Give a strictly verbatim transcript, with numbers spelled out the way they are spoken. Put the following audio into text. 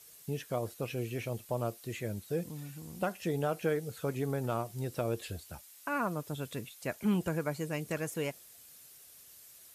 Niżka o sto sześćdziesiąt ponad tysięcy. Mhm. Tak czy inaczej schodzimy na niecałe trzysta. A, no to rzeczywiście, to chyba się zainteresuje.